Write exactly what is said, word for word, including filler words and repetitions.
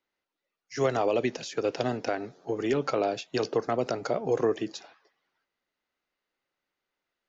Jo anava a l'habitació de tant en tant, obria el calaix i el tornava a tancar horroritzat.